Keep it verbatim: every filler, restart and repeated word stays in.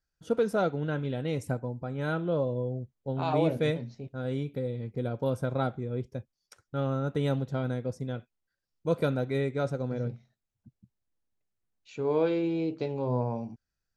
Yo pensaba con una milanesa acompañarlo o un, o un Ah, bueno, también, bife sí. ahí que, que la puedo hacer rápido, ¿viste? No, no tenía mucha ganas de cocinar. ¿Vos qué onda? ¿Qué, qué vas a Sí, comer hoy? sí. Yo hoy tengo.